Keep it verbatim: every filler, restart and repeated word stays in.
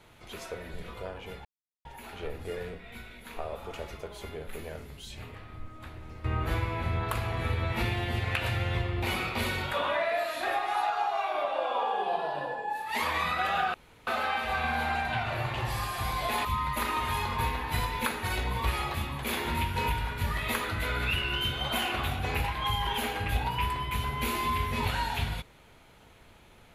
představit nedokáže, že je gay a pořád to tak v sobě jako nějak musí.